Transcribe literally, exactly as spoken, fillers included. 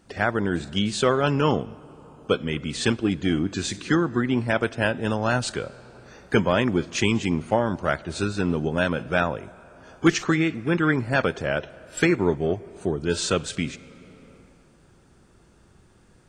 Taverner's geese are unknown, but may be simply due to secure breeding habitat in Alaska, combined with changing farm practices in the Willamette Valley, which create wintering habitat favorable for this subspecies.